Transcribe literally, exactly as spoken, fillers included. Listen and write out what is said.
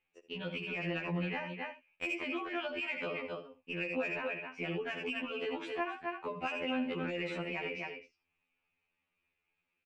y noticias de la comunidad. Este número lo tiene todo. Y recuerda, si algún artículo te gusta, compártelo en tus redes sociales.